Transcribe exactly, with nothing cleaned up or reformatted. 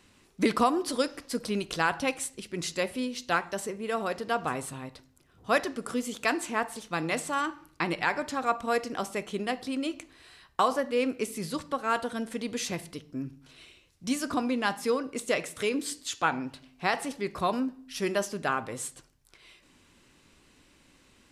Willkommen zurück zur Klinik Klartext. Ich bin Steffi, stark, dass ihr wieder heute dabei seid. Heute begrüße ich ganz herzlich Vanessa, eine Ergotherapeutin aus der Kinderklinik. Außerdem ist sie Suchtberaterin für die Beschäftigten. Diese Kombination ist ja extremst spannend. Herzlich willkommen, schön, dass du da bist.